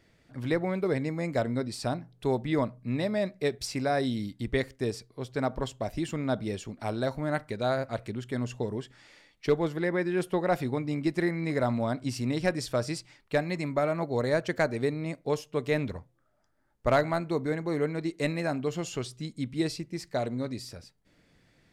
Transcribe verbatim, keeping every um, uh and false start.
Βλέπουμε το παιχνίδι με την Καρμιώτισσα, το οποίο ναι μεν ψηλά οι, οι παίχτες ώστε να προσπαθήσουν να πιέσουν, αλλά έχουμε αρκετά, αρκετούς καινούς χώρους. Και όπως βλέπετε και στο γραφικό, την κίτρινη γραμμόαν, η συνέχεια της φάσης πιάνει την μπάλα ο Κορέα και κατεβαίνει ως το κέντρο. Πράγμα το οποίο υποδηλώνει ότι δεν ήταν τόσο σωστή η πίεση της Καρμιώτισσας.